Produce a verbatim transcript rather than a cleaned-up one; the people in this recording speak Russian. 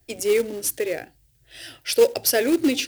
идею монастыря, что абсолютный